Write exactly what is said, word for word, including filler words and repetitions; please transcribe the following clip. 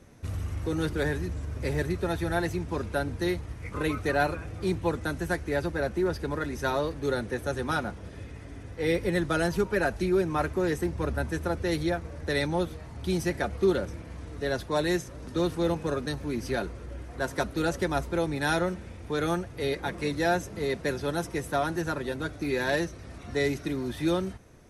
Con nuestro ejército, ejército nacional es importante reiterar importantes actividades operativas que hemos realizado durante esta semana. Eh, en el balance operativo, en marco de esta importante estrategia, tenemos quince capturas, de las cuales dos fueron por orden judicial. Las capturas que más predominaron fueron eh, aquellas eh, personas que estaban desarrollando actividades de distribución